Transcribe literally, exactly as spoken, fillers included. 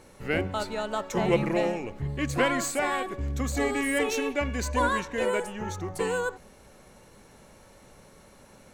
Vent to a brawl. It's very sad to see the ancient and distinguished game that used to be.